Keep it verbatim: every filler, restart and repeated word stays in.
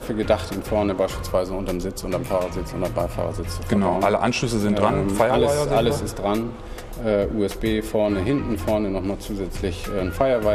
Für gedacht, ihn vorne beispielsweise unterm Sitz, unterm Fahrersitz, unterm Beifahrersitz zu verbauen. Genau, alle Anschlüsse sind dran, ähm, alles, alles ist dran, äh, U S B vorne, hinten, vorne nochmal zusätzlich äh, ein Firewire.